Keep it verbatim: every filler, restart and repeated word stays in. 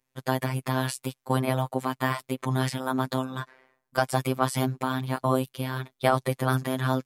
Portaita hitaasti kuin elokuvatähti punaisella matolla, katsahti vasempaan ja oikeaan ja otti tilanteen haltuun.